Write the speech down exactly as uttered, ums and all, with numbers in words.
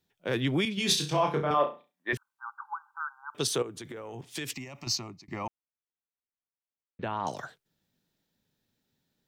Uh, we used to talk about you know, twenty, thirty episodes ago, fifty episodes ago, dollar.